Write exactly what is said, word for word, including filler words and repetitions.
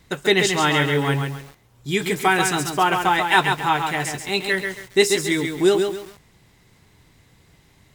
The finish line, everyone. You can find us on Spotify, Apple Podcasts, and Anchor. This review will